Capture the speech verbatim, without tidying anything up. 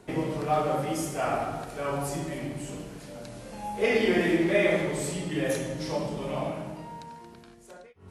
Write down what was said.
controllato a vista dalla possibile uso. Egli vede in me un possibile ciotto d'onore.